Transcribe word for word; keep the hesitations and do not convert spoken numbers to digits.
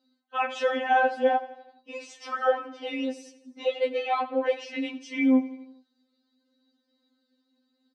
Not sure as yet. He's turned his day-to-day operation into